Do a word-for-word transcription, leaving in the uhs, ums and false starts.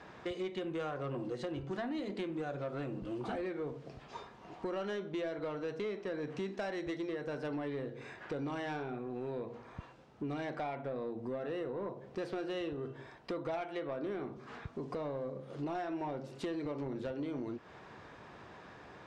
ATM व्यवहार गर्नु हुँदैछ नि पुरानै एटीएम व्यवहार गर्दै हुनुहुन्छ अहिले पुरानै व्यवहार गर्दै थिएँ त्यसले तीन तारिखदेखि यता चाहिँ मैले त्यो नयाँ हो नयाँ कार्ड गरेँ हो त्यसमा चाहिँ त्यो गार्डले भन्यो नयाँ म चेन्ज गर्नुहुन्छ भने